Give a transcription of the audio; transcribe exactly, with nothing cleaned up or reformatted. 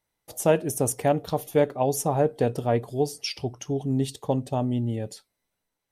Laufzeit ist das Kernkraftwerk außerhalb der drei großen Strukturen nicht kontaminiert.